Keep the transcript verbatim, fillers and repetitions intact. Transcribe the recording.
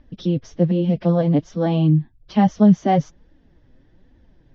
keeps the vehicle in its lane, Tesla says.